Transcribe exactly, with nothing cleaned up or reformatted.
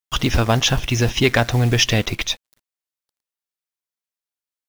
die Verwandtschaft dieser vier Gattungen bestätigt.